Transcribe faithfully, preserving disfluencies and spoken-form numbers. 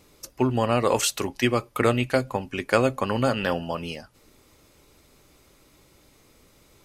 Pulmonar obstructiva crónica complicada con una neumonía.